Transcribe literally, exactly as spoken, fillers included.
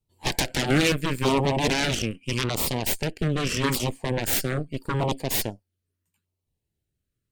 A Catalunha viveu uma miragem em relação às tecnologias de informação e comunicação.